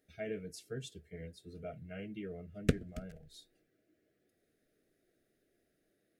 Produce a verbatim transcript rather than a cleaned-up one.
height of its first appearance was about ninety or one hundred miles.